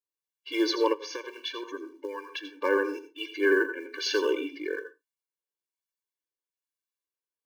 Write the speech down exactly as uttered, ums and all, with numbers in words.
He is one of seven children born to Byron Ethier and Priscilla Ethier.